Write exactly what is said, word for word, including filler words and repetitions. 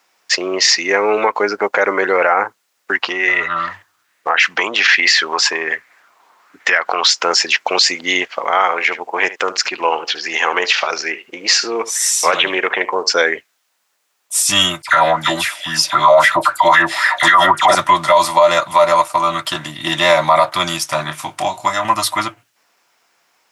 Sim, em si é uma coisa que eu quero melhorar, porque uhum. eu acho bem difícil você ter a constância de conseguir falar, ah, hoje eu vou correr tantos quilômetros e realmente fazer. Isso Sim. eu admiro quem consegue. Sim, cara, é bem difícil. Eu acho que eu corri. Eu já ouvi coisa pelo Drauzio Varela falando que ele, ele é maratonista. Ele falou, pô, correr é uma das coisas